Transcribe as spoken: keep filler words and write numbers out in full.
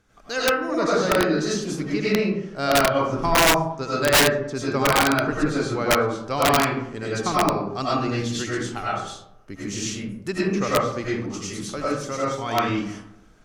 They're more or less saying that this was the beginning uh, of the path that led to Diana, Princess of Wales, dying in a tunnel underneath the streets of Paris, because she didn't trust people she was supposed to trust, that is